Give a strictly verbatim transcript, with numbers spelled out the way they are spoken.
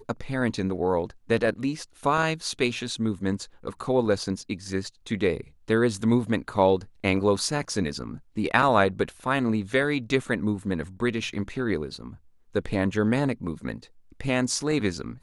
apparent in the world that at least five spacious movements of coalescence exist today. There is the movement called Anglo-Saxonism, the allied but finally very different movement of British imperialism, the Pan-Germanic movement, Pan-Slavism,